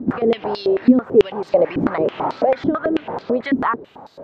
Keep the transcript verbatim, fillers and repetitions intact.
gonna be, you'll see what he's gonna be tonight. But show them, we just asked